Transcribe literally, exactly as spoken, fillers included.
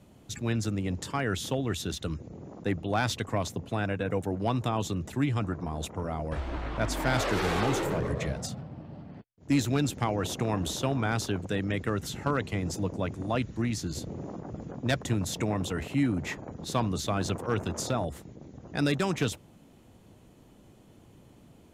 winds in the entire solar system. They blast across the planet at over one thousand three hundred miles per hour. That's faster than most fighter jets. These winds power storms so massive they make Earth's hurricanes look like light breezes. Neptune's storms are huge, some the size of Earth itself. And they don't just